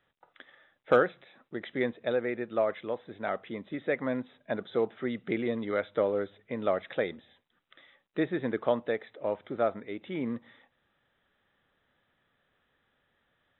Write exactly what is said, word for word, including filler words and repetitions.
First, we experienced elevated large losses in our P and C segments and absorbed three billion U S dollars in large claims. This is in the context of two thousand eighteen,